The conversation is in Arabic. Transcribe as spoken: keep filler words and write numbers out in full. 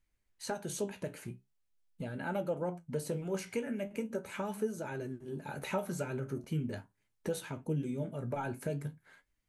ساعة الصبح تكفي. يعني انا جربت، بس المشكلة انك انت تحافظ على ال... تحافظ على الروتين ده. تصحى كل يوم أربعة الفجر،